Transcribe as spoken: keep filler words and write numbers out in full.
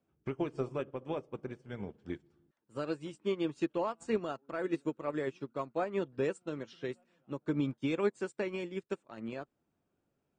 Приходится ждать по двадцать, по тридцать минут лифт. За разъяснением ситуации мы отправились в управляющую компанию ДЭС номер шесть, но комментировать состояние лифтов они